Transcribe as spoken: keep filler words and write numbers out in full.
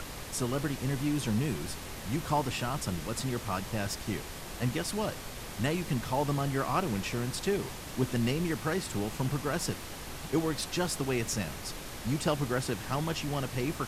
Celebrity interviews or news, you call the shots on what's in your podcast queue. And guess what? Now you can call them on your auto insurance too, with the Name Your Price tool from Progressive. It works just the way it sounds. You tell Progressive how much you want to pay for